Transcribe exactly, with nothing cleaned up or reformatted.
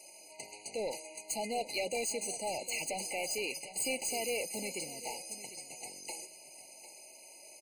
또 저녁 여덟 시부터 자정까지 세 차례 보내드립니다.